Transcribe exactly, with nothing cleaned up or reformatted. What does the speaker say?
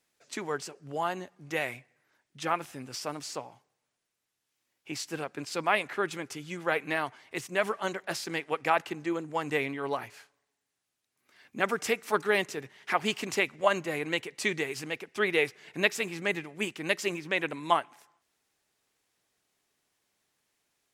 Two words. One day, Jonathan, the son of Saul, he stood up. And so my encouragement to you right now is never underestimate what God can do in one day in your life. Never take for granted how he can take one day and make it two days and make it three days. And next thing he's made it a week. And next thing he's made it a month.